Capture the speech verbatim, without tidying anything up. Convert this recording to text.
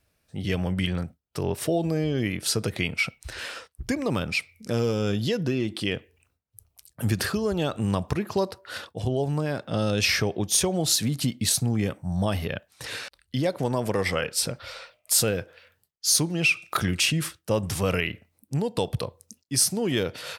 є мобільні телефони і все таке інше. Тим не менш, є деякі відхилення. Наприклад, головне, що у цьому світі існує магія. І як вона виражається? Це суміш ключів та дверей. Ну, тобто, існує